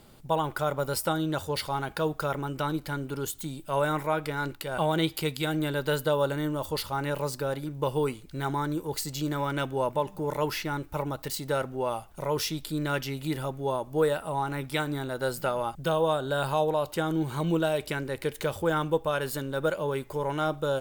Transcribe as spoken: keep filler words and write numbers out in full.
بەڵام کاربەدەستانی نەخۆشخانەکە و کارمەندانی تەندروستی ئەویان ڕاگەیاند کە ئەوانەی کێگیانیە لە دەستداوە لە نێو نەخۆشخانەی ڕزگاری بەهۆی نەمانی ئۆکسجینەوە نەبووە بەڵکو ڕەوشیان پڕ مەترسیدار بووە، ڕەوشێکی ناجێگیر هەبووە بۆیە ئەوانە گیانیان لە دەستداوە. داوا لە هاوڵاتیان و هەموو لایەکیان دەکرد کە خۆیان بپارێزن لەبەر ئەوەی کۆڕۆنا بە